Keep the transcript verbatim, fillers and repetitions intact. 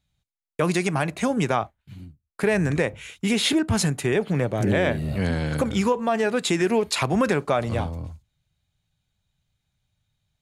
여기저기 많이 태웁니다. 그랬는데 이게 십일 퍼센트예요 국내 발에. 예. 그럼 이것만이라도 제대로 잡으면 될 거 아니냐. 어.